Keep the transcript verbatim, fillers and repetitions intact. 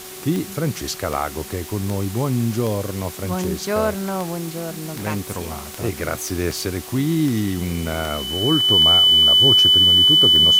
di Francesca Lago, che è con noi. Buongiorno Francesca. Buongiorno, buongiorno, ben trovata. E grazie di essere qui, un volto, ma una voce prima di tutto che il nostro